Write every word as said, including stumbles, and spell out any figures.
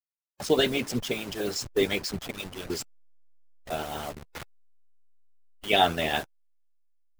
So they made some changes. They make some changes um, beyond that.